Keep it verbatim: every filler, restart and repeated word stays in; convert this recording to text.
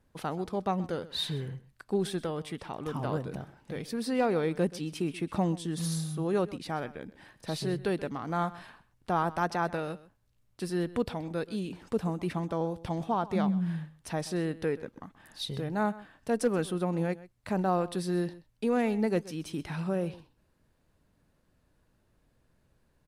反乌托邦的故事都有去讨论到 的, 的对，是不是要有一个集体去控制所有底下的人、嗯、才是对的嘛？那大大家的就是不同的意不同的地方都同化掉、嗯、才是对的嘛？是对。那在这本书中你会看到，就是因为那个集体它会